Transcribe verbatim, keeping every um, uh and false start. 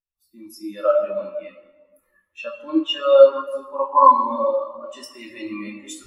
Sfinții erarhi României. Și atunci să colaborăm aceste evenimente și să